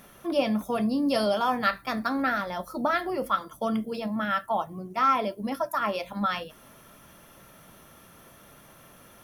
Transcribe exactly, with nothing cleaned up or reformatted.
เย็นคนยิ่งเยอะเรานัดกันตั้งนานแล้วคือบ้านกูอยู่ฝั่งทนกูยังมาก่อนมึงได้เลยกูไม่เข้าใจอะทำไม